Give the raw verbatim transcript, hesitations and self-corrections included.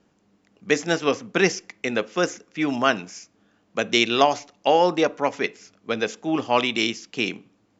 Business was brisk in the first few months, but they lost all their profits when the school holidays came.